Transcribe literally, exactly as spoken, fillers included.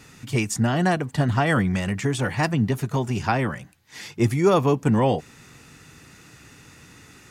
indicates nine out of ten hiring managers are having difficulty hiring. If you have open roles,